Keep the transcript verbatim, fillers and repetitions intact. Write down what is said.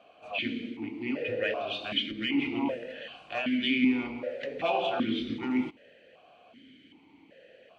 to McNeil to write this next arrangement. And the uh, composer is the very